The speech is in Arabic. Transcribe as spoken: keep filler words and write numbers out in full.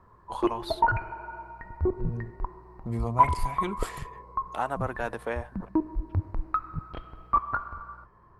وخلاص. مم. بيبقى معاك دفاع حلو. انا برجع دفاع.